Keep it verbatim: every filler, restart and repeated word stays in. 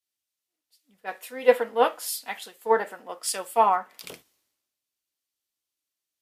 You've got three different looks, actually four different looks so far.